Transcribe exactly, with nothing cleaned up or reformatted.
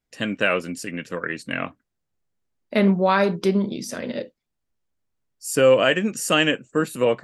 ten thousand signatories now. And why didn't you sign it? So I didn't sign it, first of all,